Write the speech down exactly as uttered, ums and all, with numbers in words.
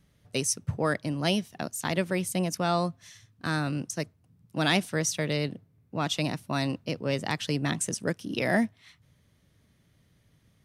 they support in life outside of racing as well. Um, it's like when I first started watching F one, it was actually Max's rookie year.